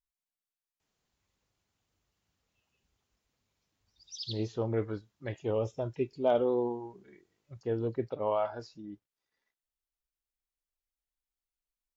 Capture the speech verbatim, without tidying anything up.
Listo, hombre, pues me quedó bastante claro eh, en qué es lo que trabajas y